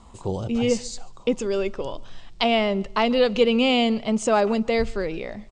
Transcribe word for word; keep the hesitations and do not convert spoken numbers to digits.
Cool. That place yeah, is so cool. It's really cool. And I ended up getting in, and so I went there for a year.